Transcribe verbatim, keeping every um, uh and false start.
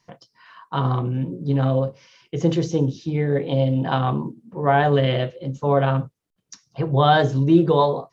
Um, you know, it's interesting here in um, where I live in Florida, it was legal